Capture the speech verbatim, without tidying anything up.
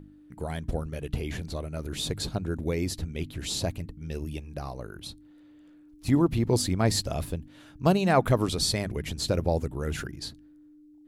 Grind Porn Meditations on another six hundred ways to make your second million dollars. Fewer people see my stuff, and Money Now covers a sandwich instead of all the groceries.